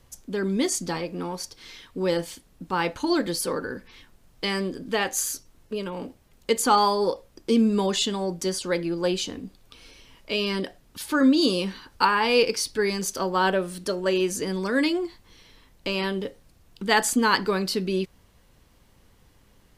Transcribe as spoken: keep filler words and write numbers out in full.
they're misdiagnosed with bipolar disorder. And that's, you know, it's all emotional dysregulation. And for me, I experienced a lot of delays in learning, and that's not going to be